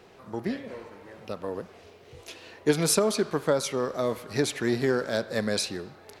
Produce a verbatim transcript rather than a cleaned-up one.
Bobby? Daar boven. Is an associate professor of history here at M S U.